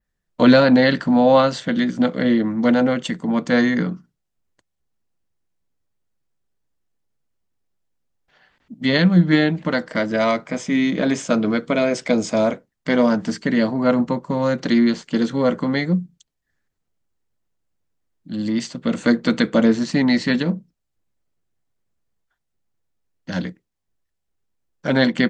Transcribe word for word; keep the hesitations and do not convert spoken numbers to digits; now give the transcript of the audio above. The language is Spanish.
Hola Daniel, ¿cómo vas? Feliz no- eh, buena noche, ¿cómo te ha ido? Bien, muy bien, por acá ya casi alistándome para descansar, pero antes quería jugar un poco de trivias. ¿Quieres jugar conmigo? Listo, perfecto. ¿Te parece si inicio yo? Dale. Daniel, ¿qué